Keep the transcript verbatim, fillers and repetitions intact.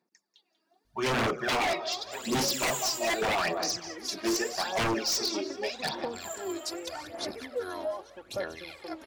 We are obliged at least once in our lives to visit the holy city of Mecca.